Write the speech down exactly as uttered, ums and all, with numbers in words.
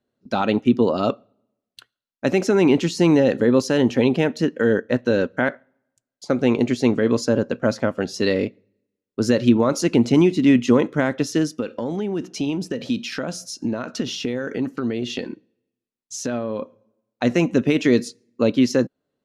dotting people up. I think something interesting that Vrabel said in training camp to, or at the something interesting Vrabel said at the press conference today was that he wants to continue to do joint practices, but only with teams that he trusts not to share information. So I think the Patriots, like you said,